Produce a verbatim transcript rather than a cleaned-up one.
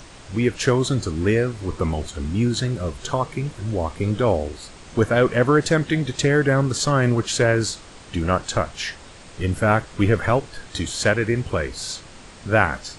We have chosen to live with the most amusing of talking and walking dolls, without ever attempting to tear down the sign which says, "Do not touch." In fact, we have helped to set it in place. That